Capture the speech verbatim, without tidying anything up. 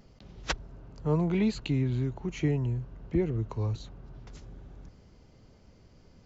английский язык учение первый класс